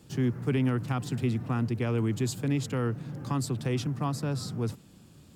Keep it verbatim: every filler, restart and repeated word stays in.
Through putting our C A P strategic plan together, we've just finished our consultation process with